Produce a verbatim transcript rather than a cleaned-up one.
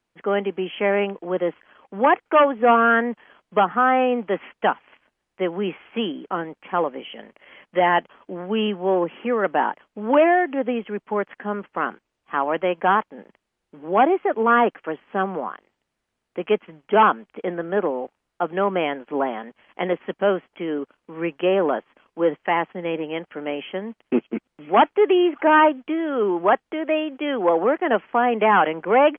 is going to be sharing with us what goes on behind the stuff that we see on television, that we will hear about. Where do these reports come from? How are they gotten? What is it like for someone that gets dumped in the middle of no man's land and is supposed to regale us with fascinating information? What do these guys do? What do they do? Well, we're going to find out. And Greg,